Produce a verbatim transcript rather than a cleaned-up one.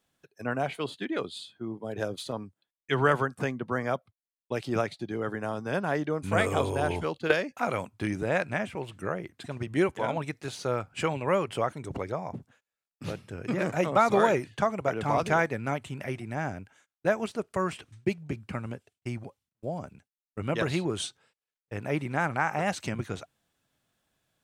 in our Nashville studios who might have some irreverent thing to bring up, like he likes to do every now and then. How you doing, Frank? No, how's Nashville today? I don't do that. Nashville's great. It's going to be beautiful. Yeah. I want to get this uh, show on the road so I can go play golf. But, uh, yeah. Hey, oh, by sorry. the way, talking about Tom Kite in nineteen eighty-nine, that was the first big, big tournament he w- won. Remember, yes. he was in eighty-nine, and I asked him because